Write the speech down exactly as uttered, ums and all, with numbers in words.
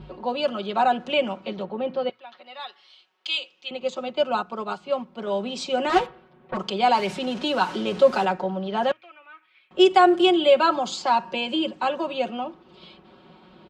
Gobierno llevar al Pleno el documento del Plan General, que tiene que someterlo a aprobación provisional, porque ya la definitiva le toca a la comunidad autónoma, y también le vamos a pedir al Gobierno